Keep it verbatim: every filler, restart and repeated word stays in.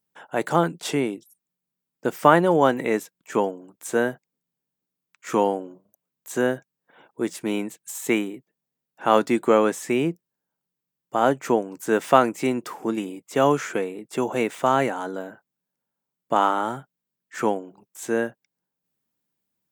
I can't choose. The final one is 种子种子 which means seed. How do you grow a seed? 把种子放进土里，浇水就会发芽了。把种子